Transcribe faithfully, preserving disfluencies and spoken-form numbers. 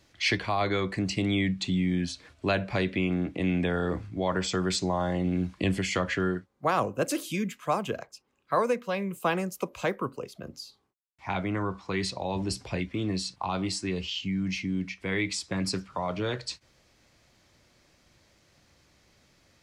Chicago continued to use lead piping in their water service line infrastructure. Wow, that's a huge project. How are they planning to finance the pipe replacements? Having to replace all of this piping is obviously a huge, huge, very expensive project.